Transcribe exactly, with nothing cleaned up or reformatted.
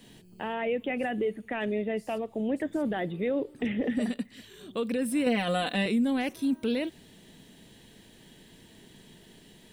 Ah, eu que agradeço, Carmen, eu já estava com muita saudade, viu? Ô, Graziela, e não é que em pleno